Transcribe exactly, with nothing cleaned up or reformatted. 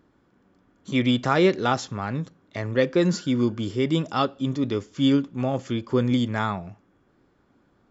he retired last month and reckons he will be heading out into the field more frequently now